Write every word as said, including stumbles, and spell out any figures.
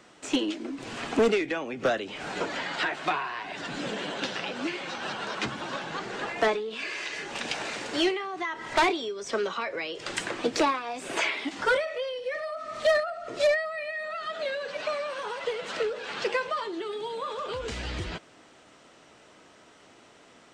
Team. We do, don't we, buddy? High five. Buddy. You know that Buddy was from the Heart Rate. I guess. Could it be you, you, you, you, you, you, you, you, you, come on, no.